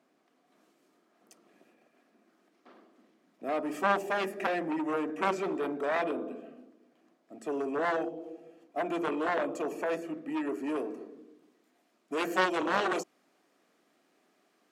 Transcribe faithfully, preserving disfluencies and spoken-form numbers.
Now, before faith came, we were imprisoned and guarded until the law, under the law, until faith would be revealed. Therefore, the law was